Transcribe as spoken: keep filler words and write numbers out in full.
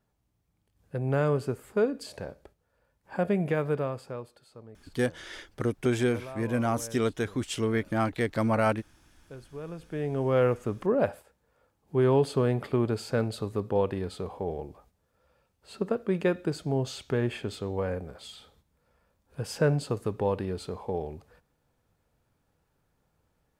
And now as a third step, protože v jedenácti letech už člověk nějaké kamarády. As well as being aware of the breath, we also include a sense of the body as a whole, so that we get this more spacious awareness, a sense of the body as a whole.